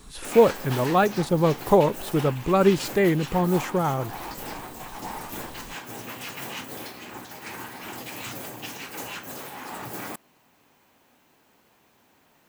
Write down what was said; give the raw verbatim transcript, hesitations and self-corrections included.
foot in the likeness of a corpse with a bloody stain upon the shroud.